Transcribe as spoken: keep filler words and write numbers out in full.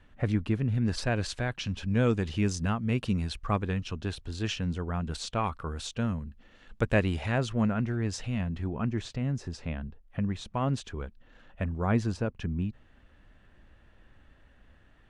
Have you given him the satisfaction to know that he is not making his providential dispositions around a stock or a stone, but that he has one under his hand who understands his hand and responds to it and rises up to meet?